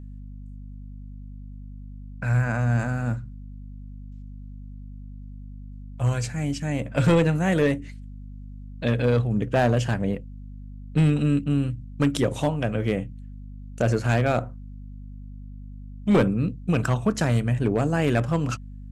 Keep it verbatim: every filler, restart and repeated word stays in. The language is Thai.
อ่าอ่าอ่าเออใช่ใช่เออจำได้เลยเออเออผมนึกได้แล้วฉากนี้อืมอืมอืมมันเกี่ยวข้องกันโอเคแต่สุดท้ายก็เหมือนเหมือนเขาเข้าใจไหมหรือว่าไล่แล้วเพิ่ม